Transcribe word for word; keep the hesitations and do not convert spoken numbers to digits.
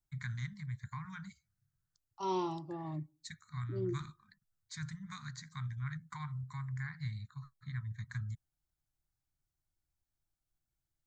mình cần đến thì mình phải có luôn ấy. À rồi. Chứ còn ừ. vợ, chưa tính vợ chứ còn đừng nói đến con con cái thì có khi là mình phải cần nhiều.